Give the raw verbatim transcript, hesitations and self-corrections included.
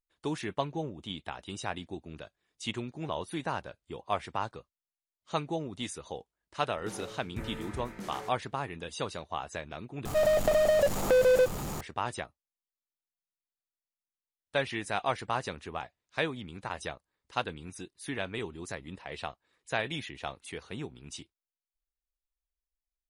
都是帮光武帝打天下立过功的，其中功劳最大的有二十八个。汉光武帝死后，他的儿子汉明帝刘庄把二十八人的肖像画在南宫的二十八将。但是在二十八将之外，还有一名大将，他的名字虽然没有留在云台上，在历史上却很有名气。